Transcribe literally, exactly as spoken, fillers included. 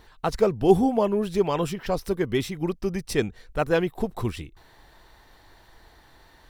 আজকাল বহু মানুষ যে মানসিক স্বাস্থ্যকে বেশি গুরুত্ব দিচ্ছেন তাতে আমি খুব খুশি।